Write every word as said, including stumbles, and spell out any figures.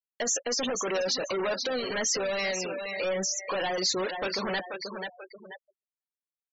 Es, eso es lo curioso. El Webtoon nació en, en Corea del Sur porque es una porque es una porque es una